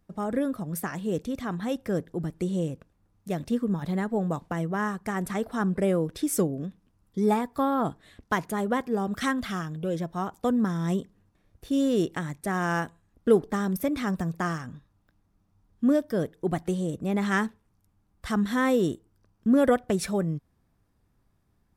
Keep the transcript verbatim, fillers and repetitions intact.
เฉพาะเรื่องของสาเหตุที่ทำให้เกิดอุบัติเหตุอย่างที่คุณหมอธนพงศ์บอกไปว่าการใช้ความเร็วที่สูงและก็ปัจจัยแวดล้อมข้างทางโดยเฉพาะต้นไม้ที่อาจจะปลูกตามเส้นทางต่างๆเมื่อเกิดอุบัติเหตุเนี่ยนะคะทำให้เมื่อรถไปชน